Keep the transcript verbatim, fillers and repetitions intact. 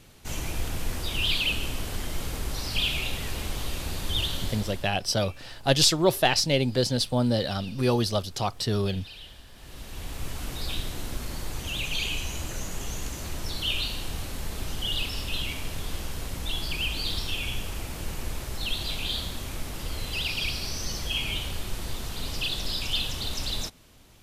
things like that. So uh, just a real fascinating business, one that um, we always love to talk to. And